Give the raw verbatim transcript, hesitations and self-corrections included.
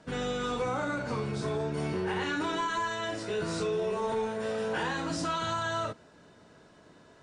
Never comes home, and my eyes get so long, and the sun